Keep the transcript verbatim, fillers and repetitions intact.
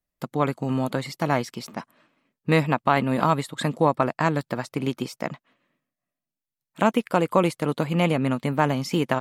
puolikuun muotoisista läiskistä. Möhnä painui aavistuksen kuopalle ällöttävästi litisten. Ratikka oli kolistellut ohi neljän minuutin välein siitä